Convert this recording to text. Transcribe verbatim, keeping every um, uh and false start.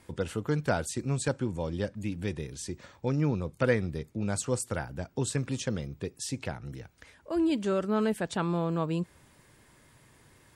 per frequentarsi non si ha più voglia di vedersi. Ognuno prende una sua strada o semplicemente si cambia. Ogni giorno noi facciamo nuovi incontri